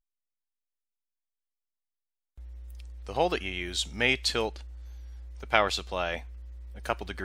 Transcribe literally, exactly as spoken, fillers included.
The hole that you use may tilt the power supply a couple degrees